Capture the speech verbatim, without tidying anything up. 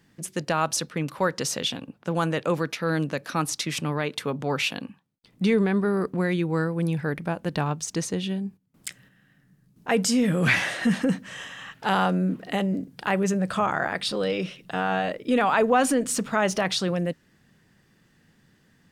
It's the Dobbs Supreme Court decision, the one that overturned the constitutional right to abortion. Do you remember where you were when you heard about the Dobbs decision? I do. um, and I was in the car, actually. Uh, you know, I wasn't surprised, actually, when the